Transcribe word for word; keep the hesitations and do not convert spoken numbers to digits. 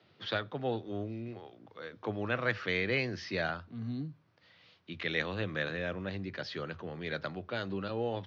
usar como un como una referencia uh-huh. y que lejos de en vez de dar unas indicaciones como, mira, están buscando una voz